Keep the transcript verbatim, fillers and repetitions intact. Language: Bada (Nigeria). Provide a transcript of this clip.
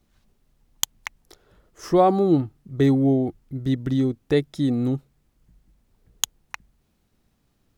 Suamu be wo biblioteki nu.